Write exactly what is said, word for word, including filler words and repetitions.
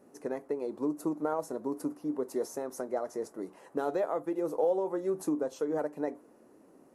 It's connecting a Bluetooth mouse and a Bluetooth keyboard to your Samsung Galaxy S three. Now, there are videos all over YouTube that show you how to connect